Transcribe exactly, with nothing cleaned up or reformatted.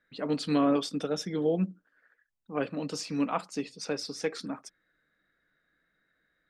Mich ab und zu mal aus Interesse gewogen. Da war ich mal unter siebenundachtzig, das heißt so sechsundachtzig.